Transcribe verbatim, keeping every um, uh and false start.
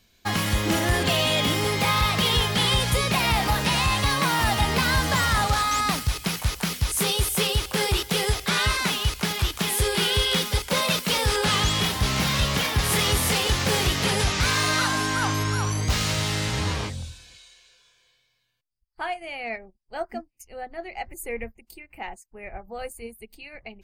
Hi there! Welcome to another episode of The Curecast, where our voice is the cure and